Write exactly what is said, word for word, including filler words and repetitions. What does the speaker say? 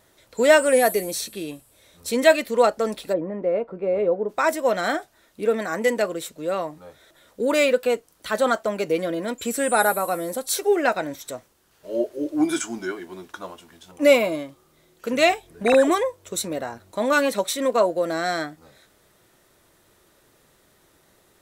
도약을 해야 되는 시기. 진작에 들어왔던 기가 있는데 그게 역으로 빠지거나 이러면 안 된다 그러시고요. 네. 올해 이렇게 다져놨던 게 내년에는 빛을 바라봐가면서 치고 올라가는 수죠. 어, 어, 운세 좋은데요? 이번은 그나마 좀 괜찮은 것 같아요. 네. 근데 네. 몸은 조심해라. 건강에 적신호가 오거나 네.